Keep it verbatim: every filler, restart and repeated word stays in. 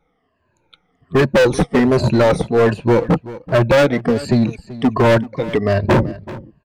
Ripple's famous last words were, "I dare reconcile to God and to man".